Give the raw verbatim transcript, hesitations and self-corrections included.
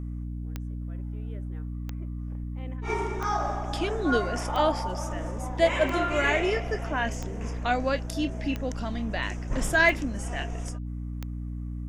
I want to say quite a few years now. And Kim Lewis also says that the variety of the classes are what keep people coming back, aside from the status.